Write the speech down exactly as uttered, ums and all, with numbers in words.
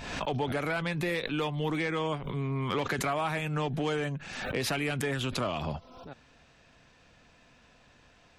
o porque realmente los murgueros, mmm, los que trabajen, no pueden eh, salir antes de sus trabajos?